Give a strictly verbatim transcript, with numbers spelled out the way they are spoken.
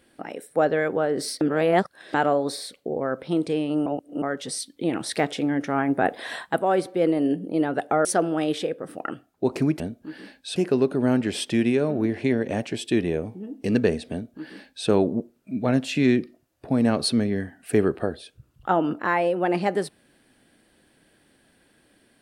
life, whether it was metals or painting or just, you know, sketching or drawing. But I've always been in, you know, the art some way, shape, or form. Well, can we mm-hmm. so take a look around your studio? We're here at your studio mm-hmm. in the basement. Mm-hmm. So why don't you point out some of your favorite parts? Um, I when I had this